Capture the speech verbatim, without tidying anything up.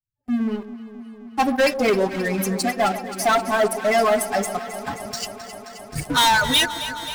Have a great day, Wolverines, and check out South High's A L S Ice Hockey. Uh, we have